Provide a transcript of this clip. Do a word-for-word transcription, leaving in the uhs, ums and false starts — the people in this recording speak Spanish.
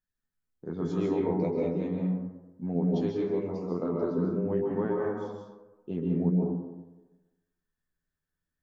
Eso sí, Bogotá tiene muchísimos restaurantes muy buenos y muy